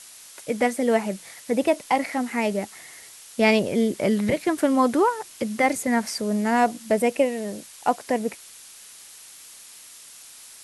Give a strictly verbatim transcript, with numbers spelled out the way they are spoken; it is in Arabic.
الدرس الواحد. فدي كانت ارخم حاجة. يعني ال- الرخم في الموضوع الدرس نفسه، ان انا بذاكر اكتر